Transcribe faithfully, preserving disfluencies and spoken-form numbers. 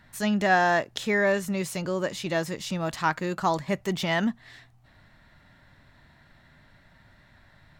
listening to Kira's new single that she does with Shimotaku called Hit the Gym.